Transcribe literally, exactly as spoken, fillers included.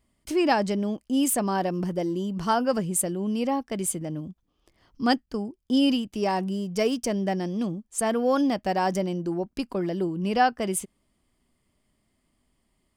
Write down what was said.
ಪೃಥ್ವಿರಾಜನು ಈ ಸಮಾರಂಭದಲ್ಲಿ ಭಾಗವಹಿಸಲು ನಿರಾಕರಿಸಿದನು, ಮತ್ತು ಈ ರೀತಿಯಾಗಿ ಜೈಚಂದನನ್ನು ಸರ್ವೋನ್ನತ ರಾಜನೆಂದು ಒಪ್ಪಿಕೊಳ್ಳಲು ನಿರಾಕರಿಸಿದನು.